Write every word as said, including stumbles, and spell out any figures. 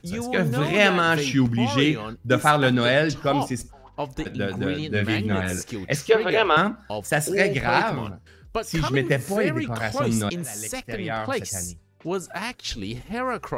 Parce que vraiment, je suis obligé de faire le Noël comme c'est de, de, de vivre Noël. Est-ce que vraiment, ça serait grave si je mettais pas les décorations de Noël à l'extérieur cette année?